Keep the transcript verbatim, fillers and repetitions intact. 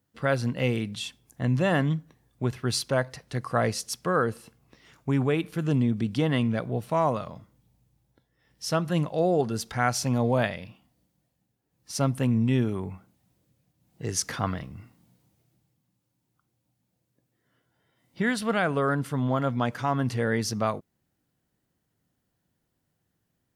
present age, and then, with respect to Christ's birth, we wait for the new beginning that will follow. Something old is passing away. Something new is coming. Here's what I learned from one of my commentaries about